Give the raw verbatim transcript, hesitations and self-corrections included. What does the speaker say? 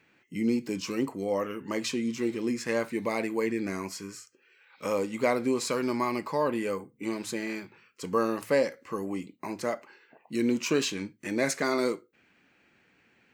You need to drink water. Make sure you drink at least half your body weight in ounces. Uh, you got to do a certain amount of cardio, you know what I'm saying, to burn fat per week. On top, your nutrition. And that's kind of